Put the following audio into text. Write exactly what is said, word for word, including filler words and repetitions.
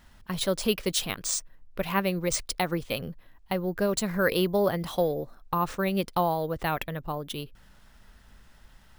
I shall take the chance, but having risked everything, I will go to her able and whole, offering it all without an apology.